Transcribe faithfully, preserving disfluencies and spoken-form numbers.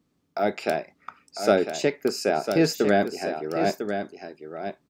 Okay, so okay. check this out. So Here's the ramp behavior, right? Here's the ramp behavior, right?